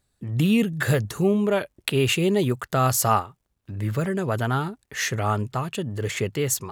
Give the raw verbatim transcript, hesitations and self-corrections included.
दीर्घधूम्रकेशेन युक्ता सा विवर्णवदना श्रान्ता च दृश्यते स्म।